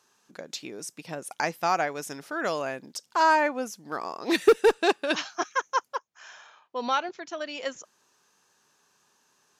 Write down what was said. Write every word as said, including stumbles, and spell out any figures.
good to use because I thought I was infertile and I was wrong. Well, modern fertility is